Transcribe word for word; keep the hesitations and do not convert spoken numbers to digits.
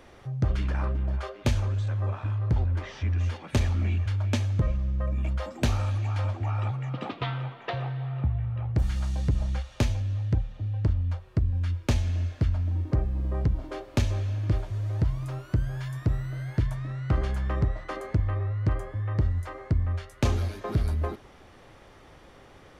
Il a, il faut le savoir, empêché de se refermer les couloirs, les couloirs du temps.